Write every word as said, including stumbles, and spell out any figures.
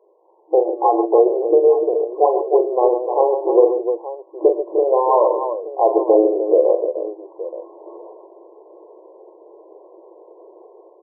In observation and twenty months fifteen hours as a babysitter.